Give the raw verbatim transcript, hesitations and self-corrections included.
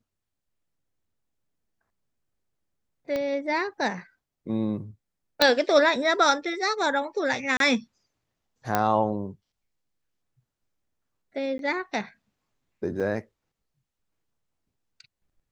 Tê giác à? Ừ. Ở cái tủ lạnh ra bọn tê giác vào đóng tủ lạnh này. Không. Tê giác à? Tê giác.